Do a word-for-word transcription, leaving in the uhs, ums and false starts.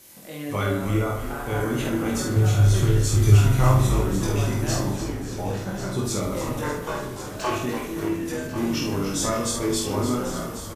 Weil wir äh, nicht ein einzelmenschliches die Technik haben, sondern die Technik ist auch soziale Technik, Technik, Cyberspace, Räume.